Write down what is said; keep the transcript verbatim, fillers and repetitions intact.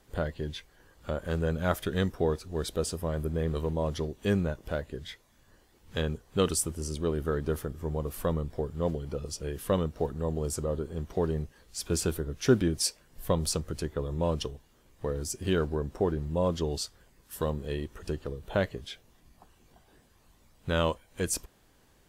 package, uh, and then after import we're specifying the name of a module in that package. And notice that this is really very different from what a from import normally does. A from import normally is about importing specific attributes from some particular module, whereas here we're importing modules from a particular package. Now, it's